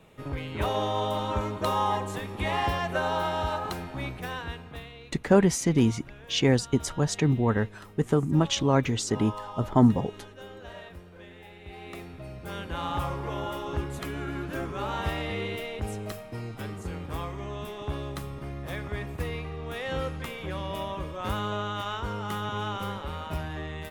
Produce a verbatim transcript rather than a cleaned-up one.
Dakota City shares its western border with the much larger city of Humboldt.